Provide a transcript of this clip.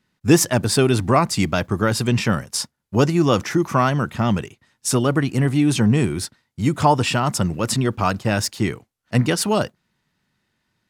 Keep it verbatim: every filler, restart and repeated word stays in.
This episode is brought to you by Progressive Insurance. Whether you love true crime or comedy, celebrity interviews or news, you call the shots on what's in your podcast queue. And guess what?